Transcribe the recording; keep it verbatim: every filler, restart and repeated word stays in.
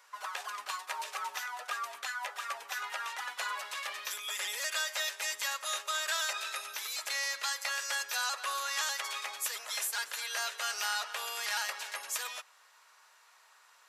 संगी साथीला भला बोया